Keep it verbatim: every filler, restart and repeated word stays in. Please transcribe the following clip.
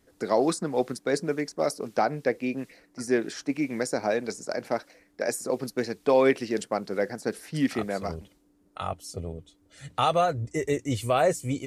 draußen im Open Space unterwegs warst und dann dagegen diese stickigen Messehallen, das ist einfach, da ist das Open Space halt deutlich entspannter, da kannst du halt viel, viel Absolut. mehr machen. Absolut. Aber ich weiß, wie